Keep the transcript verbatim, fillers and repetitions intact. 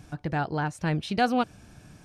talked about last time. She doesn't want